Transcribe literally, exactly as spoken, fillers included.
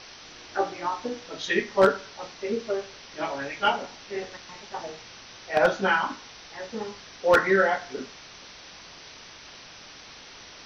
of the office of City Clerk of City Clerk in Atlantic Valley, in Atlantic Valley, as now, as now, or hereafter,